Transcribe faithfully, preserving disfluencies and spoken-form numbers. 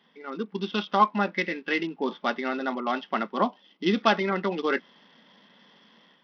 இங்க வந்து புதுசா stock market and trading course பாத்தீங்கன்னா வந்து நம்ம லான்ச் பண்ண போறோம். இது பாத்தீங்கன்னா வந்து உங்களுக்கு ஒரு